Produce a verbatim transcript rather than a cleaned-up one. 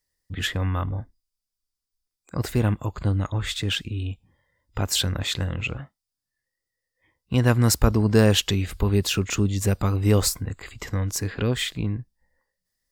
Lubisz ją, mamo? Otwieram okno na oścież i patrzę na Ślęże. Niedawno spadł deszcz i w powietrzu czuć zapach wiosny, kwitnących roślin